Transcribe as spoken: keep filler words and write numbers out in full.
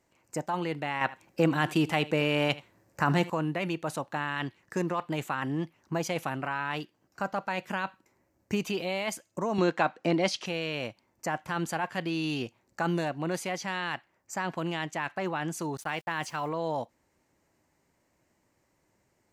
จะต้องเรียนแบบ เอ็ม อาร์ ที ไทเปทำให้คนได้มีประสบการณ์ขึ้นรถในฝันไม่ใช่ฝันร้ายข้อต่อไปครับ พี ที เอส ร่วมมือกับ เอ็น เอช เค จัดทำสารคดีกำเนิดมนุษยชาติสร้างผลงานจากไต้หวันสู่สายตาชาวโลก